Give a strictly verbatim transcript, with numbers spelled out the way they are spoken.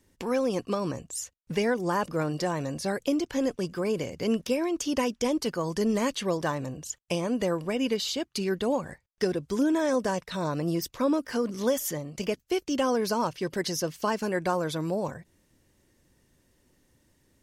brilliant moments. Their lab-grown diamonds are independently graded and guaranteed identical to natural diamonds. And they're ready to ship to your door. Go to Blue Nile dot com and use promo code LISTEN to get fifty dollars off your purchase of five hundred dollars or more.